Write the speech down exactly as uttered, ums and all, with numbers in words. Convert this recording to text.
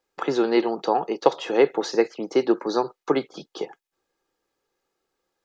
Emprisonné longtemps et torturé pour ses activités d'opposant politique.